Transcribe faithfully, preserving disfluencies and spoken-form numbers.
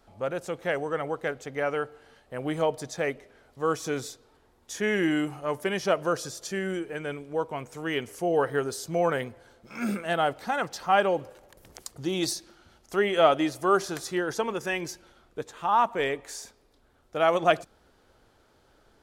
But it's okay. We're going to work at it together, and we hope to take verses two, I'll finish up verses two and then work on three and four here this morning. And I've kind of titled these three uh, these verses here, some of the things, the topics that I would like to.